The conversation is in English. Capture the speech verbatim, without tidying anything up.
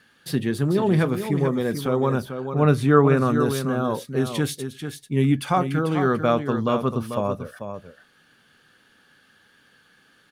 messages, and we only have a few more minutes, so I want to I want to zero in on this now. It's just, it's just, you know, you talked earlier about the love of the Father.